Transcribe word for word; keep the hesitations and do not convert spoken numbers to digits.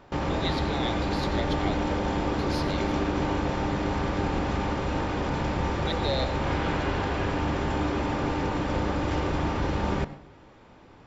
who is going to stretch out to save. When the